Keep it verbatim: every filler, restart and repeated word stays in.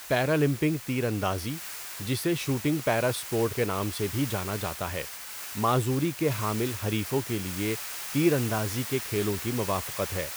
پیرالمپنگ تیر اندازی، جسے شوٹنگ پیرا اسپورٹ کے نام سے بھی جانا جاتا ہے، معذوری کے حامل حریفوں کے لیے تیر اندازی کے کھیلوں کی موافقت ہے۔